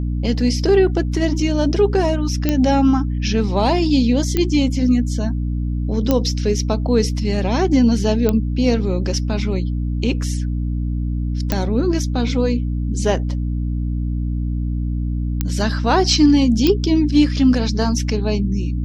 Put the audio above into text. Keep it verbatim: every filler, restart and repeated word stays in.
Эту историю подтвердила другая русская дама, живая ее свидетельница. Удобства и спокойствия ради назовем первую госпожой X, вторую госпожой Z. Захваченные диким вихрем гражданской войны,